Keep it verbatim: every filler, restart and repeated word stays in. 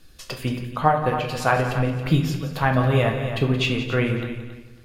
defeat, Carthage decided to make peace with Timoleon, to which he agreed.